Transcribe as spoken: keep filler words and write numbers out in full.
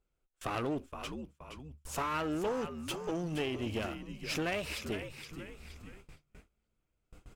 Fallut, Fallut, Fallut, Fallut, unnötiger, schlechte.